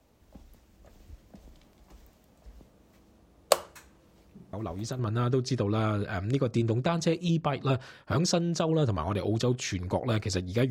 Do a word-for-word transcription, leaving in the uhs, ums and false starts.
有留意新聞啦，都知道啦。誒、嗯、呢、這個電動單車 e-bike 啦，響新州啦，同埋我哋澳洲全國咧，其實而家